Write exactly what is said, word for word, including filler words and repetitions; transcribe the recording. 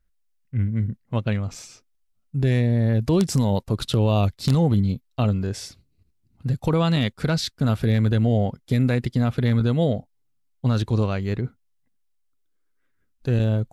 うんうん、わかります。で、ドイツの特徴は機能美にあるんです。で、これはね、クラシックなフレームでも、現代的なフレームでも同じことが言える。で、